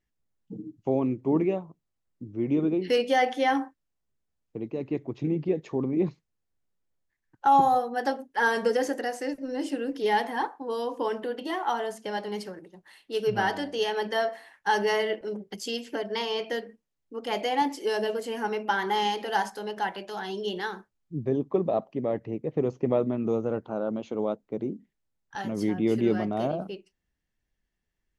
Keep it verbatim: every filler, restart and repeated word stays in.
Phone टूट गया, video भी गई। फिर क्या किया? फिर क्या किया? कुछ नहीं किया, छोड़ दिया। ओ मतलब दो हजार सत्रह से तुमने शुरू किया था, वो फोन टूट गया और उसके बाद तुमने छोड़ दिया। ये कोई बात हाँ। होती है? मतलब अगर अचीव करना है तो वो कहते हैं ना, अगर कुछ हमें पाना है तो रास्तों में कांटे तो आएंगे ना। बिल्कुल आपकी बात ठीक है। फिर उसके बाद मैंने दो हज़ार अठारह में शुरुआत करी, अपना अच्छा, वीडियो वीडियो शुरुआत बनाया। करी फिर।